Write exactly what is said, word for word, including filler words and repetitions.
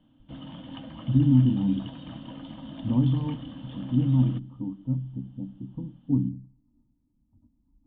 Demodeleidet. Neubau ist das ehemalige Kloster des Erzbistums Ulm.